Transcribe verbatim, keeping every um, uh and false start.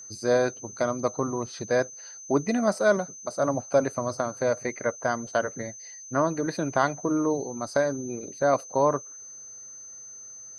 بالذات والكلام ده كله والشتات. واديني مسألة مسألة مختلفة مثلا فيها فكرة بتاع مش عارف ايه، انما ما تجيبليش الامتحان كله مسائل فيها افكار.